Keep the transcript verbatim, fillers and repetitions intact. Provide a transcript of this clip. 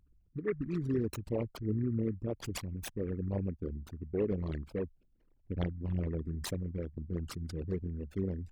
It was easier to talk when you made breakfast on the spur of the moment than to the borderline folk that had violating some of their conventions or hurting their feelings.